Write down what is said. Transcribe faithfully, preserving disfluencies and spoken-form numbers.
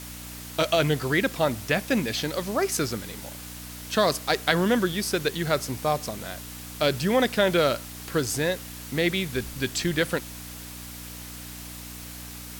a, an agreed upon definition of racism anymore. Charles, I, I remember you said that you had some thoughts on that. Uh, do you want to kind of present maybe the, the two different